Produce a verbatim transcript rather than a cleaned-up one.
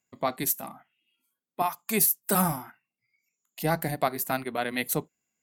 पाकिस्तान पाकिस्तान क्या कहें पाकिस्तान के बारे में। एक सौ